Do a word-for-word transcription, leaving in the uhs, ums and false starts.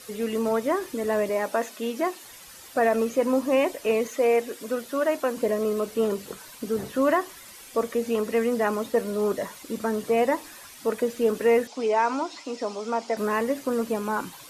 Yuli Moya, de la vereda Pasquilla. Para mí ser mujer es ser dulzura y pantera al mismo tiempo. Dulzura porque siempre brindamos ternura y pantera porque siempre descuidamos y somos maternales con lo que amamos.